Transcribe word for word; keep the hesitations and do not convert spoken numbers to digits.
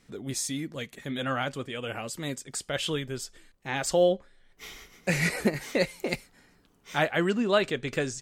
that we see, like, him interact with the other housemates, especially this asshole. I, I really like it because